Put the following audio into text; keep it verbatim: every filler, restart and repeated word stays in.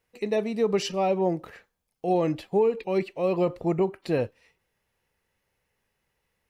in der Videobeschreibung und holt euch eure Produkte.